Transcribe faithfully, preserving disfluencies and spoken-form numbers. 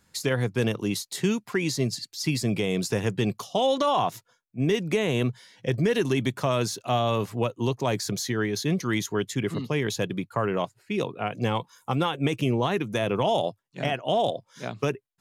there have been at least two preseason games that have been called off mid-game, admittedly because of what looked like some serious injuries where two different mm. players had to be carted off the field. Uh, now, I'm not making light of that at all, yeah. at all. Yeah. But